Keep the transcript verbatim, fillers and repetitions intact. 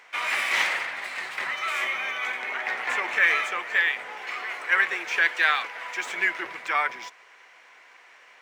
It's okay, it's okay. Everything checked out. Just a new group of Dodgers.